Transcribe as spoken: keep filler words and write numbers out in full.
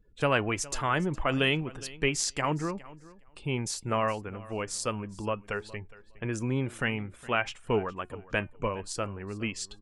Shall I waste time in parleying with this base scoundrel? Kane snarled in a voice suddenly bloodthirsty, and his lean frame flashed forward like a bent bow suddenly released.